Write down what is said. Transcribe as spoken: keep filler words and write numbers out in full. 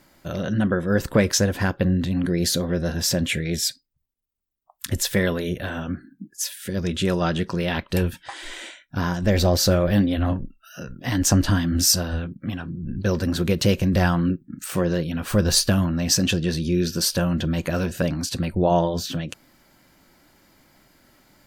a number of earthquakes that have happened in Greece over the centuries. It's fairly, um, it's fairly geologically active. Uh, there's also, and you know, uh, and sometimes uh, you know, buildings would get taken down for the, you know, for the stone. They essentially just use the stone to make other things, to make walls, to make.